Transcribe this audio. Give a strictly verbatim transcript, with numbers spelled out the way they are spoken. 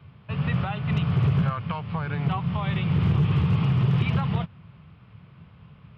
It's the balcony. Yeah, top firing. Top firing. These are what